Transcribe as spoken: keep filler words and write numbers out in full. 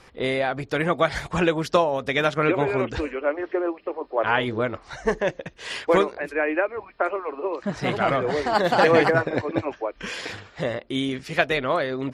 Eh, a Victorino, ¿cuál, ¿cuál le gustó o te quedas con el Yo conjunto? Yo los tuyos, a mí el que me gustó fue cuatro. Ay, bueno. Bueno, fue... en realidad me gustaron los dos. Sí, claro. Pero bueno, tengo que quedarme con uno cuatro. Y fíjate, ¿no? Un,